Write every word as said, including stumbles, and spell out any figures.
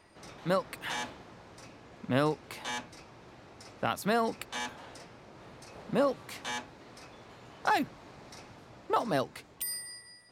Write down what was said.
Milk. Milk. That's milk. Milk. Oh, not milk.